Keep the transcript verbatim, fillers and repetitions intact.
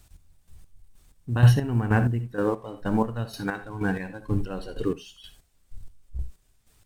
Va ser nomenat dictador pel temor del senat a una guerra contra els etruscs.